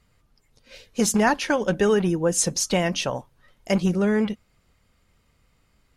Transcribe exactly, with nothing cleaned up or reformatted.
His natural ability was substantial, and he learned